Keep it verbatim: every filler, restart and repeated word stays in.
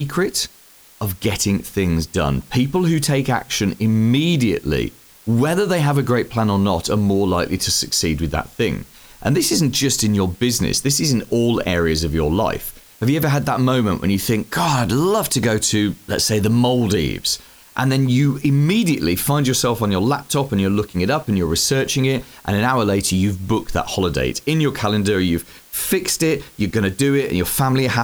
secret of getting things done. People who take action immediately, whether they have a great plan or not, are more likely to succeed with that thing. And this isn't just in your business. This is in all areas of your life. Have you ever had that moment when you think, God, I'd love to go to, let's say, the Maldives, and then you immediately find yourself on your laptop and you're looking it up and you're researching it, and an hour later you've booked that holiday. It's in your calendar, you've fixed it, you're going to do it, and your family are happy.